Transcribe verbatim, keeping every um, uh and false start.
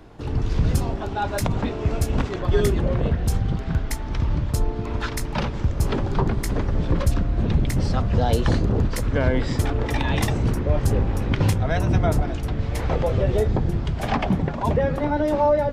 What's up guys? What's up guys? Guys. Apa yan sa baba? Apa yan guys? Oh, dami ng ano yung kahoy.